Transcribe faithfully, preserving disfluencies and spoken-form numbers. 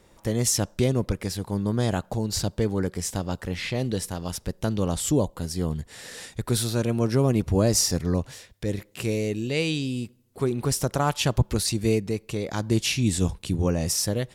tenesse appieno, perché secondo me era consapevole che stava crescendo e stava aspettando la sua occasione, e questo Sanremo Giovani può esserlo, perché lei in questa traccia proprio si vede che ha deciso chi vuole essere,